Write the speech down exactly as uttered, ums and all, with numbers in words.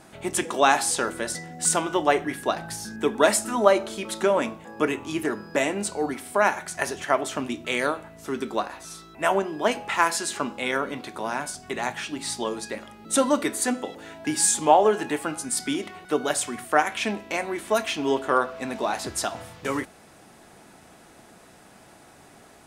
hits a glass surface, some of the light reflects. The rest of the light keeps going, but it either bends or refracts as it travels from the air through the glass. Now when light passes from air into glass, it actually slows down. So look, it's simple. The smaller the difference in speed, the less refraction and reflection will occur in the glass itself. No re